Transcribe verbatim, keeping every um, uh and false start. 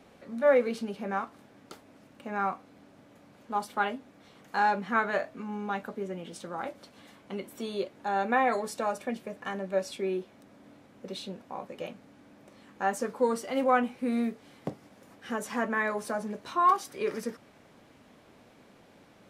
very recently came out. Came out last Friday. Um, however, my copy has only just arrived, and it's the uh, Mario All-Stars twenty-fifth Anniversary edition of the game. Uh, so of course, anyone who has had Mario All-Stars in the past, it was a